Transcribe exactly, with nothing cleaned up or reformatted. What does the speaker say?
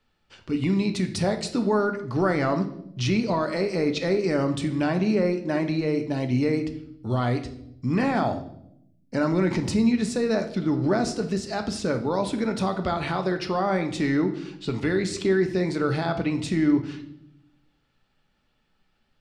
But you need to text the word Graham, G R A H A M, to nine eight nine eight nine eight right now. And I'm going to continue to say that through the rest of this episode. We're also going to talk about how they're trying to, some very scary things that are happening to